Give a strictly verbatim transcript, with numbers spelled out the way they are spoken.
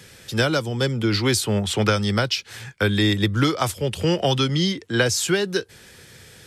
Finale, avant même de jouer son, son dernier match, les, les Bleus affronteront en demi la Suède.